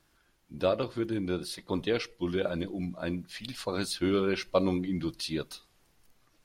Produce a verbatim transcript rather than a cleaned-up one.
Dadurch wird in der Sekundärspule eine um ein Vielfaches höhere Spannung induziert.